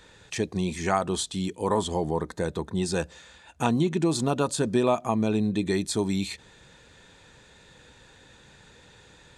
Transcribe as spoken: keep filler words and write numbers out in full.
četných žádostí o rozhovor k této knize a nikdo z nadace Billa a Melindy Gatesových